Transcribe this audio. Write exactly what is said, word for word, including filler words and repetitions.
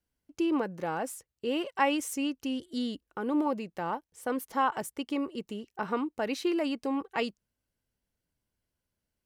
I I T Madras AICTE. अनुमोदिता संस्था अस्ति किम् इति अहं परिशीलयितुम् ऐ।